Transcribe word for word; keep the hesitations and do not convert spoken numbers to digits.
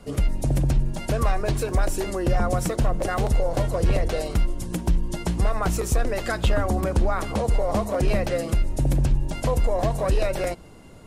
Me mama te masimu ya wase kwa bena woko hoko ye den. Mama se se me ka chere wo me bua hoko hoko ye den. Hoko hoko ye den.